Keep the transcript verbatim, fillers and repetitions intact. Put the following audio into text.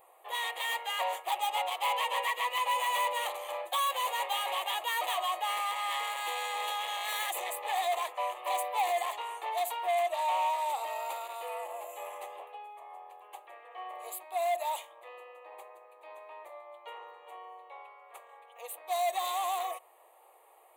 Espera.